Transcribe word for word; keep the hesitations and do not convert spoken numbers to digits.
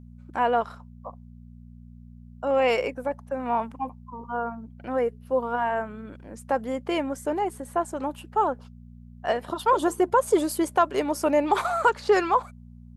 Alors, ouais, exactement. Bon, pour, euh, ouais, pour euh, stabilité émotionnelle, c'est ça ce dont tu parles. Euh, franchement, je sais pas si je suis stable émotionnellement actuellement.